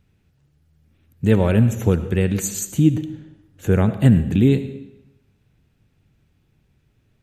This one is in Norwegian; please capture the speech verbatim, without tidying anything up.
Det var en forberedelsestid før han endelig